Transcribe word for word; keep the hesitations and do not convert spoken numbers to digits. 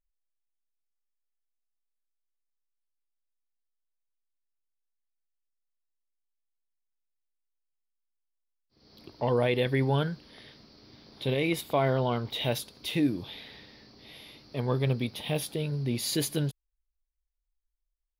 Alright everyone, today's fire alarm test two, and we're going to be testing the systems